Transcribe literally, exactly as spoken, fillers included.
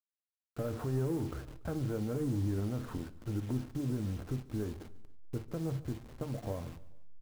Ɣef waya akk, amdan ara yegren afus deg usmuden n tutlayt d tamasit tameqqrant.